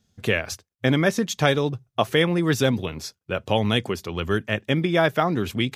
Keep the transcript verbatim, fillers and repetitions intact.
Cast, and a message titled A Family Resemblance that Paul Nyquist delivered at M B I Founders Week